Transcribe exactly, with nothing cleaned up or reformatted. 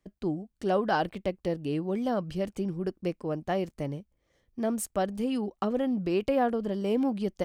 ನಾನಂತೂ ಕ್ಲೌಡ್ ಆರ್ಕಿಟೆಕ್ಚರ್‌ಗೆ ಒಳ್ಳೆ ಅಭ್ಯರ್ಥಿನ್ ಹುಡುಕ್ಬೇಕು ಅಂತ ಇರ್ತೇನೆ. ನಮ್ ಸ್ಪರ್ಧೆಯು ಅವ್ರನ್ ಬೇಟೆಯಾಡೋದ್ರಲ್ಲೇ ಮುಗ್ಯುತ್ತೆ.